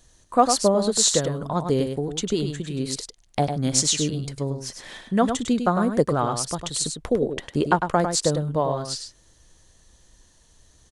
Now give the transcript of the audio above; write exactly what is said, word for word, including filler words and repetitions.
Crossbars of stone are therefore to be introduced at necessary intervals, not to divide the glass but to support the upright stone bars.